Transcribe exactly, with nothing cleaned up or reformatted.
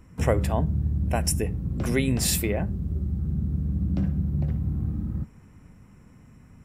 proton. That's the green sphere.